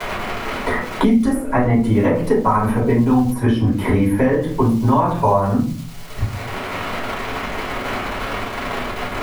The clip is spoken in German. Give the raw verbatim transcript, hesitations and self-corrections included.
Gibt es eine direkte Bahnverbindung zwischen Krefeld und Nordhorn?